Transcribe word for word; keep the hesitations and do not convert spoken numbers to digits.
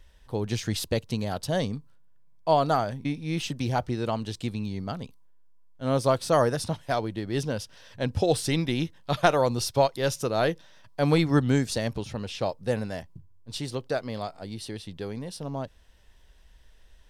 or just respecting our team. Oh, no, you, you should be happy that I'm just giving you money. And I was like, sorry, that's not how we do business. And poor Cindy, I had her on the spot yesterday, and we removed samples from a shop then and there. And she's looked at me like, are you seriously doing this? And I'm like,